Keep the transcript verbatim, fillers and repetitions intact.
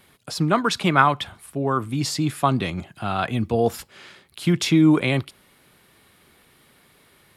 Some numbers came out for V C funding uh, in both Q two and